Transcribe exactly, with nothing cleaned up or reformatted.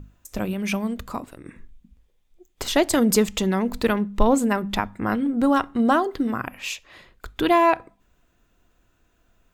strojem żołądkowym. Trzecią dziewczyną, którą poznał Chapman, była Maud Marsh, która